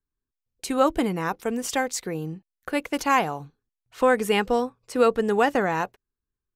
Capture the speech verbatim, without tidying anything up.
To open an app from the Start screen, click the tile. For example, to open the Weather app,